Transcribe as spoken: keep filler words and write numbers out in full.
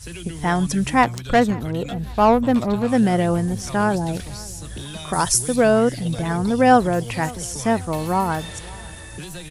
He found some tracks presently and followed them over the meadow in the starlight, across the road and down the railroad tracks several rods.